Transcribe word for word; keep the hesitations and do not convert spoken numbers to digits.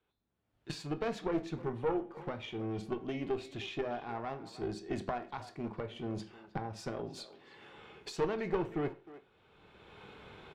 So the best way to provoke questions that lead us to share our answers is by asking questions ourselves. So let me go through